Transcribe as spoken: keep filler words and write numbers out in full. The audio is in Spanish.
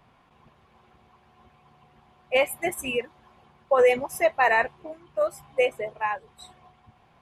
Es decir, podemos separar puntos de cerrados.